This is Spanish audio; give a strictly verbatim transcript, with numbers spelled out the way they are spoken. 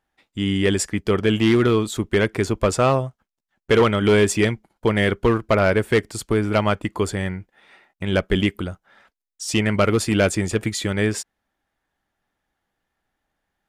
y el escritor del libro supiera que eso pasaba. Pero bueno, lo deciden poner por, para dar efectos pues dramáticos en, en la película. Sin embargo, si la ciencia ficción es